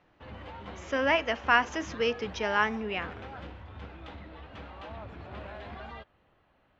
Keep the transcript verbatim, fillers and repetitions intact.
Select the fastest way to Jalan Riang.